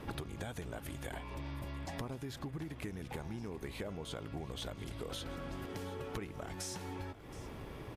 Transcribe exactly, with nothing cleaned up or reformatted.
oportunidad en la vida para descubrir que en el camino dejamos algunos amigos. Primax.